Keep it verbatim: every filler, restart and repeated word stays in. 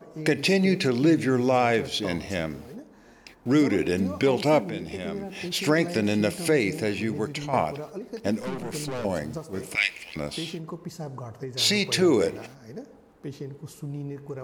Continue to live your lives in Him, rooted and built up in Him, strengthened in the faith as you were taught, and overflowing with thankfulness. See to it